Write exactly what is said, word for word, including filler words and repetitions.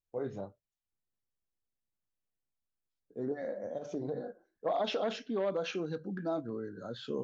Pois é. Ele é, é assim, né? Eu acho, acho pior, acho repugnável ele. Acho